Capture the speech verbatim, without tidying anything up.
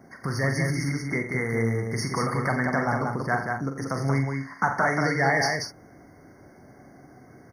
pues ya es difícil que, que, que psicológicamente hablando, pues ya estás muy atraído ya a eso.